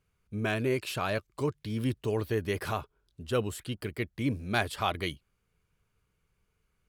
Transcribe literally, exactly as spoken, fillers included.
میں نے ایک شائق کو ٹی وی توڑتے دیکھا جب اس کی کرکٹ ٹیم میچ ہار گئی۔